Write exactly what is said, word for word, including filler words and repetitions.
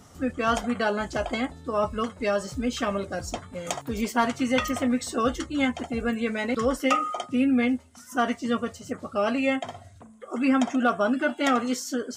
में प्याज भी डालना चाहते हैं तो आप लोग प्याज इसमें शामिल कर सकते हैं। तो ये सारी चीज़ें अच्छे से मिक्स हो चुकी हैं। तकरीबन ये मैंने दो से तीन मिनट सारी चीज़ों को अच्छे से पका लिया है। तो अभी हम चूल्हा बंद करते हैं और इस